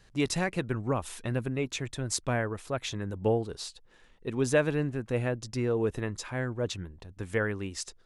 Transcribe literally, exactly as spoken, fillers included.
The attack had been rough and of a nature to inspire reflection in the boldest. It was evident that they had to deal with an entire regiment at the very least.